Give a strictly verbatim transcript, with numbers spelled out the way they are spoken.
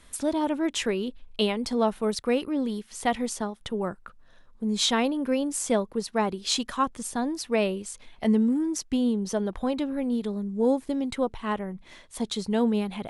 slid out of her tree, and, to Lafour's great relief, set herself to work. When the shining green silk was ready, she caught the sun's rays and the moon's beams on the point of her needle and wove them into a pattern such as no man had